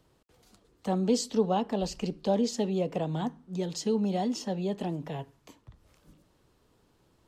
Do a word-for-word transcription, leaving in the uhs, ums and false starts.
També es trobà que l'escriptori s'havia cremat i el seu mirall s'havia trencat.